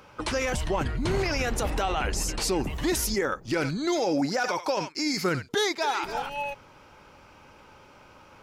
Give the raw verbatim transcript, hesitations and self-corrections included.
Players won millions of dollars. So this year, you know we are gonna come even bigger.